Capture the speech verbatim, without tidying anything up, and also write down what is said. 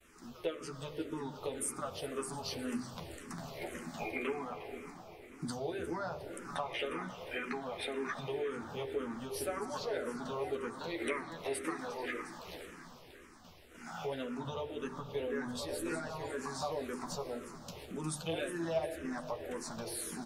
Там же, где ты был, Construction разрушенный. Двое. Двое? Двое. Там второй? Я думаю, с оружием. Двое, я понял. Где с оружием? Буду работать. Да, поставим оружие. Понял, буду работать по первому. Сестра, здесь зомби, пацаны. Буду стрелять. Блять, меня покоцали, сука.